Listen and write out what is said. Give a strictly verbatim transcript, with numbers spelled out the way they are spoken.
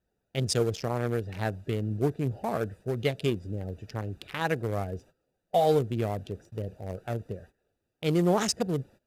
And so astronomers have been working hard for decades now to try and categorize all of the objects that are out there. And in the last couple of